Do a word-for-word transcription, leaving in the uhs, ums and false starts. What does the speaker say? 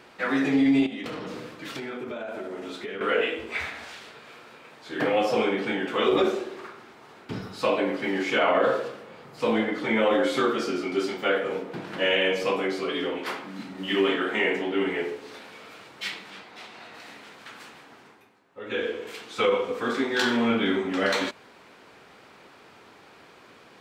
everything you need to clean up the bathroom and just get it ready. So you're going to want something to clean your toilet with, something to clean your shower, something to clean all your surfaces and disinfect them, and something so that you don't mutilate your hands while doing it. Okay, so the first thing you're going to want to do when you actually